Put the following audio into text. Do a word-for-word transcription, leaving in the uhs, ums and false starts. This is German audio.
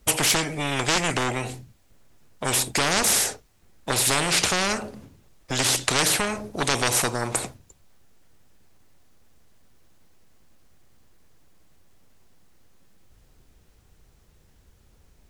bestehenden Regenbogen? Aus Gas, aus Sonnenstrahlen, Lichtbrechung oder Wasserdampf?